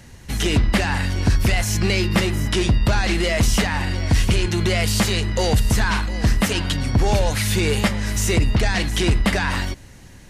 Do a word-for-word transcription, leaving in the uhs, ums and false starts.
Get got, vaccinate niggas, get your body that shot. Handle that shit off top, taking you off here. Said it gotta get got.